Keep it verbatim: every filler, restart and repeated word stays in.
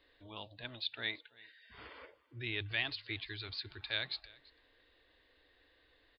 We'll demonstrate the advanced features of SuperText.